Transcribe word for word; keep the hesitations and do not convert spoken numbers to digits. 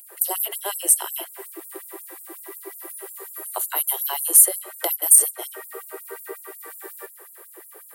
Kleine Reise auf eine Reise deiner Sinne.